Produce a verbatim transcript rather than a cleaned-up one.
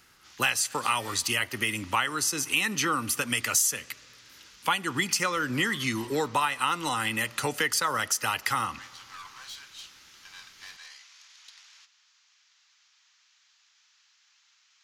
Lasts for hours, deactivating viruses and germs that make us sick. Find a retailer near you or buy online at Cofix R X dot com.